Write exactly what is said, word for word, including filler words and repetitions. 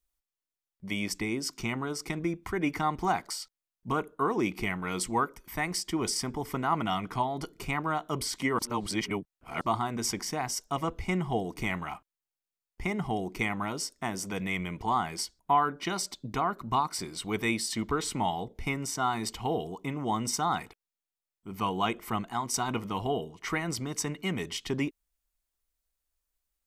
These days, cameras can be pretty complex, but early cameras worked thanks to a simple phenomenon called camera obscura behind the success of a pinhole camera. Pinhole cameras, as the name implies, are just dark boxes with a super small, pin-sized hole in one side. The light from outside of the hole transmits an image to the